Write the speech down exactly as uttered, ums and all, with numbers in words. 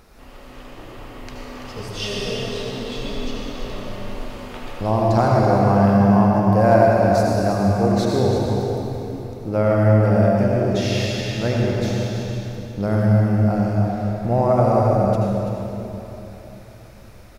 A long time ago, my mom and dad used to down and go to school, learn uh, English language, learn uh, more uh,